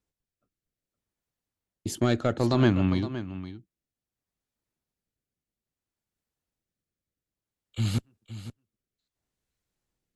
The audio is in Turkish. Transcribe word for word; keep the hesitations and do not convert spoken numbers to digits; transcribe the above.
İsmail Kartal'dan memnun muydun? memnun muydun?